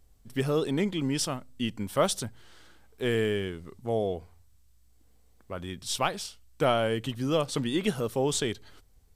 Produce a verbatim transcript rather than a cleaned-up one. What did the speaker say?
Vi havde en enkelt misser i den første, øh, hvor var det Schweiz, der gik videre, som vi ikke havde forudset.